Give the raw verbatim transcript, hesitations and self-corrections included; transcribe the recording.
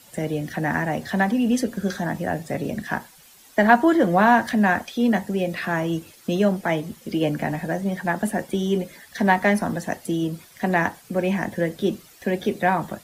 จะเรียนคณะอะไรคณะที่ดีที่สุดก็คือคณะที่เราจะเรียนค่ะแต่ถ้าพูดถึงว่าคณะที่นักเรียนไทยนิยมไปเรียนกันนะคะก็จะมีคณะภาษาจีนคณะการสอนภาษาจีนคณะบริหารธุรกิจธุรกิจระหว่าง